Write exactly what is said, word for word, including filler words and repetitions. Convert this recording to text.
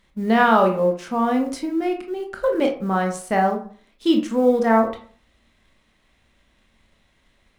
Now you're trying to make me commit myself, he drawled out.